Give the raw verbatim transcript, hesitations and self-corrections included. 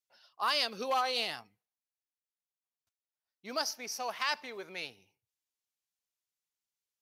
I am who I am. You must be so happy with me.